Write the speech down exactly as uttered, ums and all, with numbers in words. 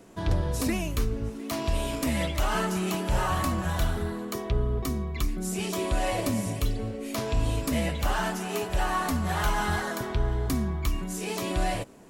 Sing. Nimepatikana, sijiwezi. Nimepatikana, sijiwezi.